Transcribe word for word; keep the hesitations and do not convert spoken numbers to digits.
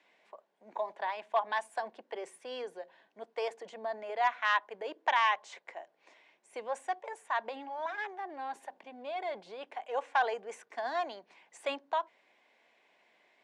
encontrar a informação que precisa no texto de maneira rápida e prática. Se você pensar bem lá na nossa primeira dica, eu falei do scanning sem tocar.